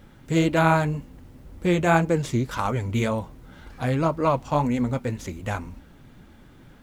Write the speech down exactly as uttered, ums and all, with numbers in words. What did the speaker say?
เพดานเพดานเป็นสีขาวอย่างเดียวไอ้รอบๆห้องนี้มันก็เป็นสีดำ